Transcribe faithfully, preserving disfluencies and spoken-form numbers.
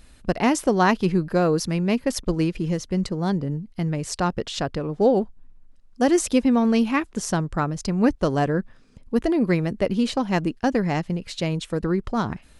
But as the lackey who goes may make us believe he has been to London, and may stop at Châtellerault, let us give him only half the sum promised him with the letter, with an agreement that he shall have the other half in exchange for the reply.